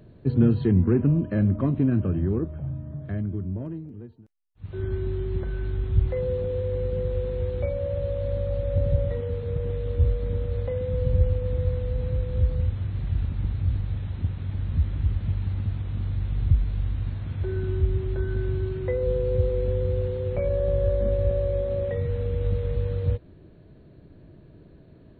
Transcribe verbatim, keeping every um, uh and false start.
Listeners in Britain and continental Europe, and good morning, listeners.